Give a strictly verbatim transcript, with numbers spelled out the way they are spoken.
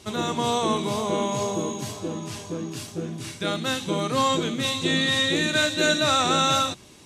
دم گروه میگیره دلم